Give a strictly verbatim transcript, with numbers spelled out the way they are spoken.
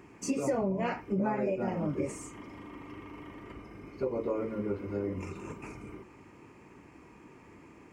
子孫が生まれたのです。一言お祈りを捧げます。